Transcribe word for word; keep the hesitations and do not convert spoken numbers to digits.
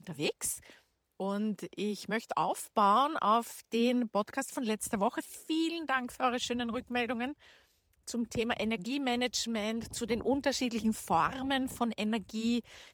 unterwegs und ich möchte aufbauen auf den Podcast von letzter Woche. Vielen Dank für eure schönen Rückmeldungen zum Thema Energiemanagement, zu den unterschiedlichen Formen von Energie,